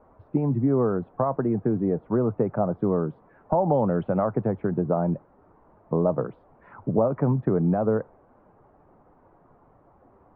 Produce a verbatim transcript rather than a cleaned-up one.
esteemed viewers, property enthusiasts, real estate connoisseurs, homeowners, and architecture and design lovers. Welcome to another